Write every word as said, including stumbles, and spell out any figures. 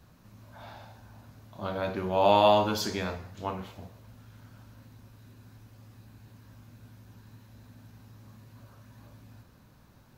Oh, I gotta do all this again. Wonderful.